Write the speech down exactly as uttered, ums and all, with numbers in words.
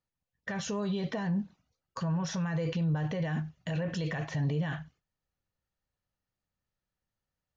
Kasu horietan, kromosomarekin batera erreplikatzen dira.